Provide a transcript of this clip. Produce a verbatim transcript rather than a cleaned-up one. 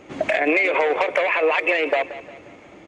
niyahow horta waxa lacag inay baab